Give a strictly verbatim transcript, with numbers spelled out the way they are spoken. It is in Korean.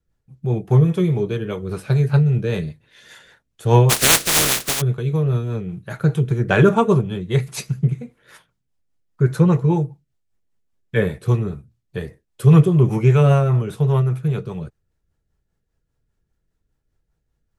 뭐 범용적인 모델이라고 해서 사긴 샀는데 저 대학생활에 써보니까 이거는 약간 좀 되게 날렵하거든요, 이게 치는 게. 그 저는 그거 네, 저는 네, 저는 좀 더 무게감을 선호하는 편이었던 것 같아요.